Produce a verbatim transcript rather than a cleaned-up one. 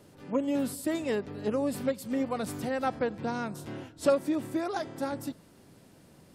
When you sing it, it always makes me want to stand up and dance. So if you feel like dancing,